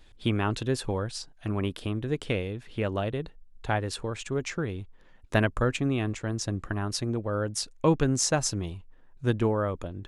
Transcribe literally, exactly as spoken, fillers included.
He mounted his horse, and when he came to the cave, he alighted, tied his horse to a tree, then approaching the entrance and pronouncing the words, "Open, Sesame!" the door opened,